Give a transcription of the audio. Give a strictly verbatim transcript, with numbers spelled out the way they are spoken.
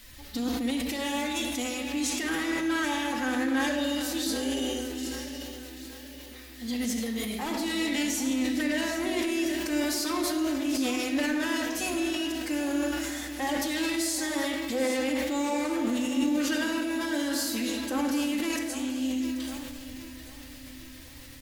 Toutes mes qualités, puisqu'un marin m'a refusé. Adieu les îles de Mérite. Adieu les îles de la Mérite, sans oublier la Martinique. Adieu Saint-Pierre et Pont-Louis, où je me suis tant diverti.